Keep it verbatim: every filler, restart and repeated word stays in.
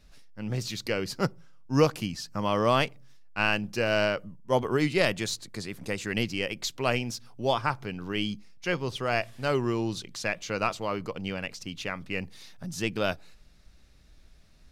And Miz just goes, rookies, am I right? And uh, Robert Roode, yeah, just because if in case you're an idiot, explains what happened. Re triple threat, no rules, et cetera. That's why we've got a new N X T champion. And Ziggler